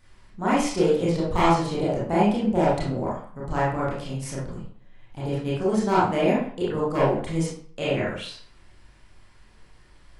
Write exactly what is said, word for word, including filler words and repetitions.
"My stake is deposited at the bank in Baltimore," replied Barbicane simply, "and if nickel is not there, it will go to his heirs."